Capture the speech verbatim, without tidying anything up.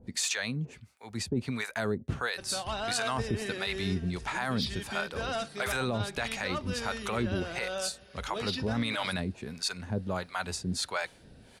Exchange. We'll be speaking with Eric Prydz, who's an artist that maybe even your parents have heard of. Over the last decade, he's had global hits, a couple of Grammy nominations, and headlined Madison Square